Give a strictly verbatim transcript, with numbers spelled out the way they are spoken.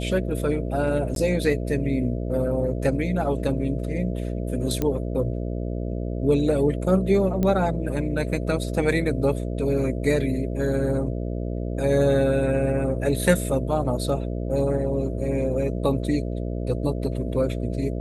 شكله فيبقى زيه زي التمرين، آه، تمرينة أو تمرينتين في الأسبوع الطبي. وال- والكارديو عبارة عن إنك أنت مثلا تمارين الضغط، آه، جري، آه، آه، الخفة بمعنى صح، آه، آه، التنطيط، تتنطط وانت واقف كتير.